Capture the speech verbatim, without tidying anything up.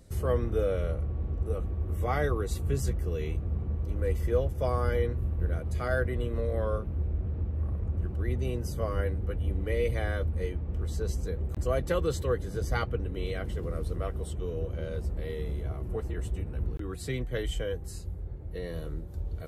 from the, the virus physically, you may feel fine, you're not tired anymore, um, your breathing's fine, but you may have a persistent. So I tell this story because this happened to me actually when I was in medical school as a uh, fourth year student, I believe. We were seeing patients, and